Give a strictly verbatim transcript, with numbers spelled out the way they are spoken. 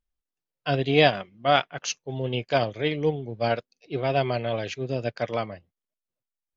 Adrià va excomunicar el rei longobard i va demanar l'ajuda de Carlemany.